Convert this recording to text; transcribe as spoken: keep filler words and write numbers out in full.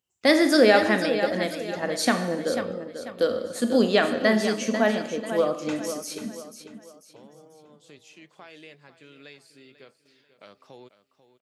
但是这个要看每个 N F T 它的项目的的是不一样的，但是区块链可以做到这件事情。哦，所以区块链它就是类似一个呃抠。